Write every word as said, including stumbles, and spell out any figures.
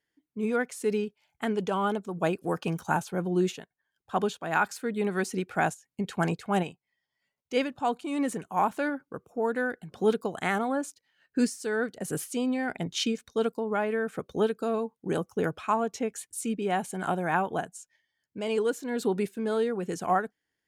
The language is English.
New York City and the Dawn of the White Working Class Revolution, published by Oxford University Press in twenty twenty. David Paul Kuhn is an author, reporter, and political analyst who served as a senior and chief political writer for Politico, Real Clear Politics, C B S, and other outlets. Many listeners will be familiar with his article